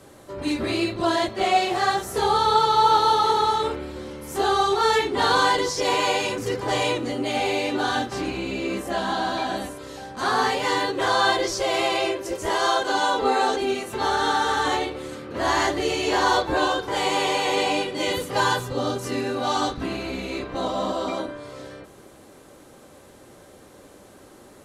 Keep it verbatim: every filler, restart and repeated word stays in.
We reap what they have sown, so I'm not ashamed to claim the name of Jesus. I am not ashamed to tell the world he's mine. Gladly I'll proclaim this gospel to all people.